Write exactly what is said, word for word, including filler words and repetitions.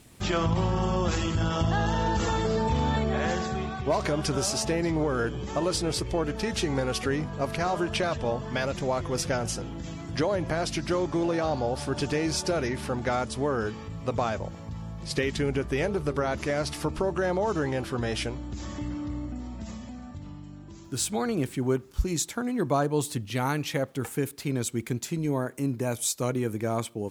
Join us as we... Welcome to the Sustaining Word, a listener-supported teaching ministry of Calvary Chapel, Manitowoc, Wisconsin. Join Pastor Joe Guglielmo for today's study from God's Word, the Bible. Stay tuned at the end of the broadcast for program ordering information. This morning, if you would, please turn in your Bibles to John chapter fifteen as we continue our in-depth study of the Gospel of